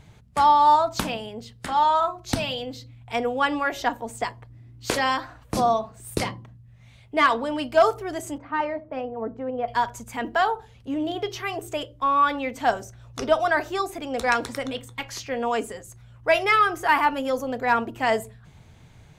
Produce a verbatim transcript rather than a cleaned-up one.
ball change, ball change, and one more shuffle step. Shuffle step. Now, when we go through this entire thing and we're doing it up to tempo, you need to try and stay on your toes. We don't want our heels hitting the ground because it makes extra noises. Right now, I'm, I have my heels on the ground because